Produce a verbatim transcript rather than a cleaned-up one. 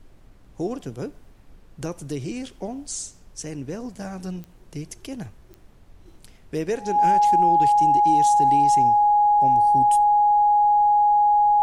hoorden we dat de Heer ons zijn weldaden deed kennen. Wij werden uitgenodigd in de eerste lezing om goed